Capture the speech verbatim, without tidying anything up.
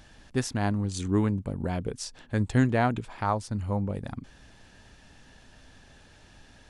This man was ruined by rabbits and turned out of house and home by them.